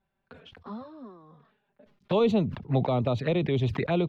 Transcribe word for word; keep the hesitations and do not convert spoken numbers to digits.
Toisen mukaan taas erityisesti äly